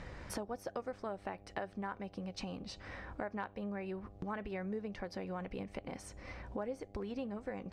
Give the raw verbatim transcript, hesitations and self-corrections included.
So what's the overflow effect of not making a change, or of not being where you want to be or moving towards where you want to be in fitness? What is it bleeding over into?